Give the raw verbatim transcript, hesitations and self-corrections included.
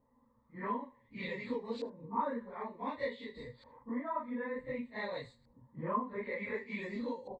You know? Y le dijo Bush a mi madre, I don't want that shit there. Bring off United States allies. You know? Like, y, le, y le dijo,